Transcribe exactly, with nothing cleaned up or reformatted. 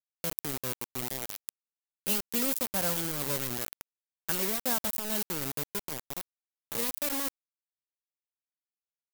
incluso para un nuevo vendedor. A medida que va pasando el tiempo,